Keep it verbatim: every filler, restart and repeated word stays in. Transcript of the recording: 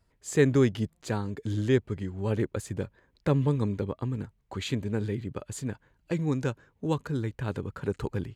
ꯁꯦꯟꯗꯣꯏꯒꯤ ꯆꯥꯡ ꯂꯦꯞꯄꯒꯤ ꯋꯥꯔꯦꯞ ꯑꯁꯤꯗ ꯇꯝꯕ ꯉꯝꯗꯕ ꯑꯃꯅ ꯀꯣꯏꯁꯤꯟꯗꯨꯅ ꯂꯩꯔꯤꯕ ꯑꯁꯤꯅ ꯑꯩꯉꯣꯟꯗ ꯋꯥꯈꯜ ꯂꯩꯇꯥꯗꯕ ꯈꯔ ꯊꯣꯛꯍꯜꯂꯤ ꯫